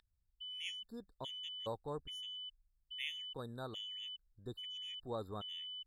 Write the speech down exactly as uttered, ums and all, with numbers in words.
kit Lahkar কন্যা দেখিবলৈ পোৱা যোৱা